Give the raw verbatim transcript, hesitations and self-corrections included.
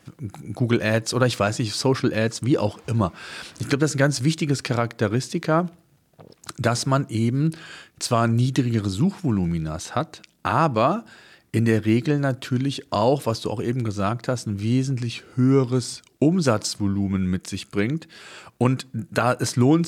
Google Ads oder ich weiß nicht, Social Ads, wie auch immer. Ich glaube, das ist ein ganz wichtiges Charakteristika, dass man eben zwar niedrigere Suchvoluminas hat, aber in der Regel natürlich auch, was du auch eben gesagt hast, ein wesentlich höheres Umsatzvolumen mit sich bringt. Und da es lohnt